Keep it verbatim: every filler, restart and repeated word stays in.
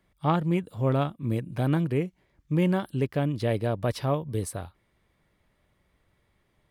ᱟᱨ ᱢᱤᱫ ᱦᱚᱲᱟᱜ ᱢᱮᱫ ᱫᱟᱱᱟᱝ ᱨᱮ ᱢᱮᱱᱟᱜ ᱞᱮᱠᱟᱱ ᱡᱟᱭᱜᱟ ᱵᱟᱪᱷᱟᱣ ᱵᱮᱥᱟ ᱾